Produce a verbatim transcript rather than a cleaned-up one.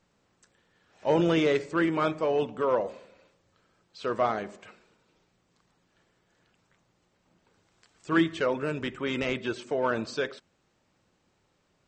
Only a three-month-old girl survived. Three children between ages four and six